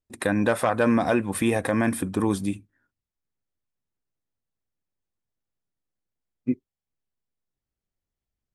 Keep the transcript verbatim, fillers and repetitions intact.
كان دفع دم قلبه فيها كمان في الدروس دي.